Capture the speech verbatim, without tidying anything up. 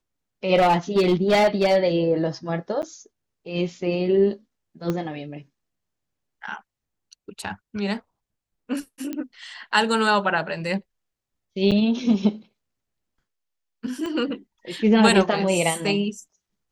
pero así el día a día de los muertos es el dos de noviembre. Ah, escucha, mira. Algo nuevo para aprender. Sí, es que es una Bueno, fiesta muy pues grande. seis.